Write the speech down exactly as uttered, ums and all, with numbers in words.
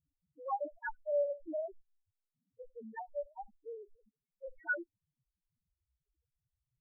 What is up there with this? It's a method of creation. It comes